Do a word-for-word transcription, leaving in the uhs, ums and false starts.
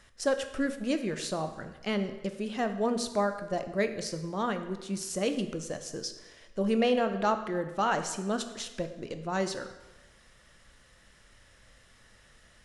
Such proof give your sovereign, and if he have one spark of that greatness of mind which you say he possesses, though he may not adopt your advice, he must respect the adviser.